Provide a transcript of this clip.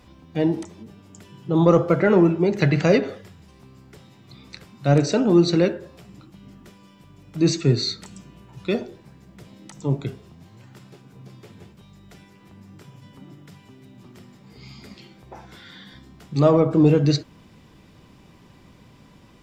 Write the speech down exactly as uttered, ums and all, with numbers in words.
and number of pattern we will make thirty-five. Direction we will select this face. Okay, okay. Now we have to mirror this.